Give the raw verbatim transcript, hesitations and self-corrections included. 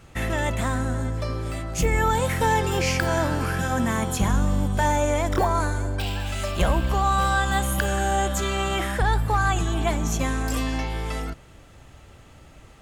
荷塘，只为和你守候那皎白月光。又过了四季，荷花依然香。